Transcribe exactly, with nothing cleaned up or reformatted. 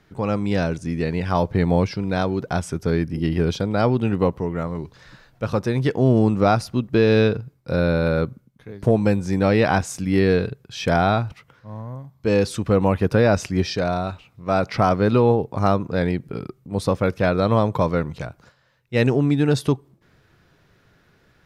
کنم میارزید، یعنی هواپیماشون نبود، اسطای دیگه که داشتن نبود، اون ریوار پروگرامر بود، به خاطر اینکه اون وصل بود به پمپ بنزینای اصلی شهر، آه. به سوپرمارکت های اصلی شهر و ترافل رو هم، یعنی مسافرت کردن رو هم کاور میکرد. یعنی اون میدونست تو